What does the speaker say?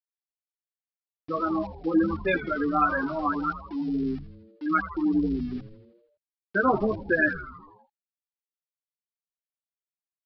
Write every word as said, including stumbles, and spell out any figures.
Giocano, vogliono sempre arrivare, no, ai massimi, ai massimi livelli. Però forse